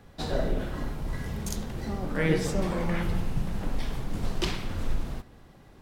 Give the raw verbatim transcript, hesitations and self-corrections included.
study. Praise the Lord.